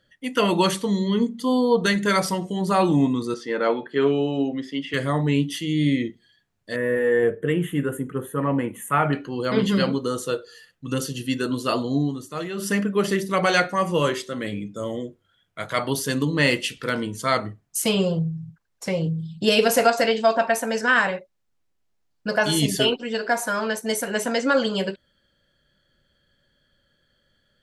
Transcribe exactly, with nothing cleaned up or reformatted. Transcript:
Então, eu gosto muito da interação com os alunos, assim, era algo que eu me sentia realmente é, preenchido, assim, profissionalmente, sabe? Por realmente ver a Uhum. mudança, mudança de vida nos alunos e tal. E eu sempre gostei de trabalhar com a voz também, então acabou sendo um match pra mim, sabe? Sim, sim. E aí você gostaria de voltar para essa mesma área? No caso, assim, Isso, dentro de educação, nessa, nessa nessa mesma linha do...